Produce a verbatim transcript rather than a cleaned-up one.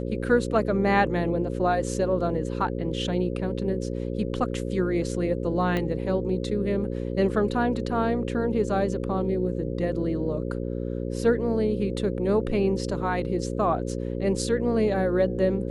He cursed like a madman when the flies settled on his hot and shiny countenance. He plucked furiously at the line that held me to him, and from time to time turned his eyes upon me with a deadly look. Certainly he took no pains to hide his thoughts, and certainly I read them